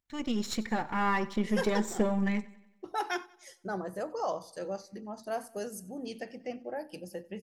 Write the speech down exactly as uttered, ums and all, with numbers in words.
Turística. Ai, que judiação, né? Não, mas eu gosto. Eu gosto de mostrar as coisas bonitas que tem por aqui. Você